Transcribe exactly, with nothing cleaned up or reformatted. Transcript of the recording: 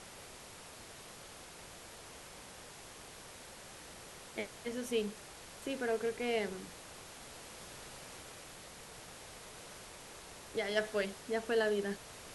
E- Eso sí, sí, pero creo que mm, ya, ya fue, ya fue la vida.